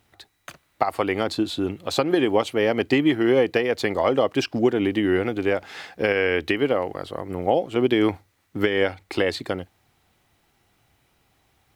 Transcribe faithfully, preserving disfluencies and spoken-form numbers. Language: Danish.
bare for længere tid siden. Og sådan vil det jo også være med det, vi hører i dag, og tænker, hold da op, det skuer der lidt i ørerne, det der. Øh, det vil der jo, altså om nogle år, så vil det jo være klassikerne.